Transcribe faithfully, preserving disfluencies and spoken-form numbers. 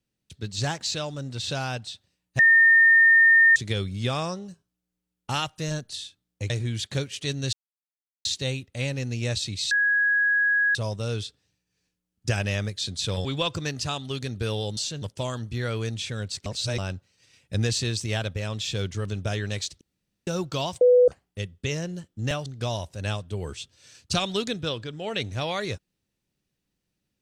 But Zach Selman decides to go young, offense, a guy who's coached in this state and in the S E C. All those dynamics and so on. We welcome in Tom Luginbill on the Farm Bureau Insurance line, and this is the Out of Bounds Show, driven by your next go golf at Ben Nelson Golf and Outdoors. Tom Luginbill, good morning. How are you?